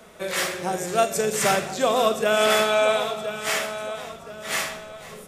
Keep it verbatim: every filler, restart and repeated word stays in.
حضرت سجاده